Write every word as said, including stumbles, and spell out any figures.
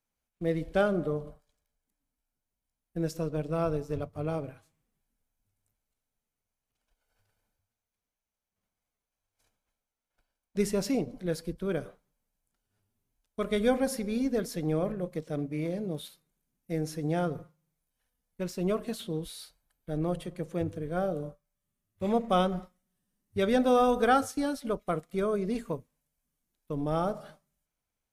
meditando en estas verdades de la palabra. Dice así la Escritura: porque yo recibí del Señor lo que también os he enseñado. El Señor Jesús, la noche que fue entregado, tomó pan y habiendo dado gracias, lo partió y dijo: tomad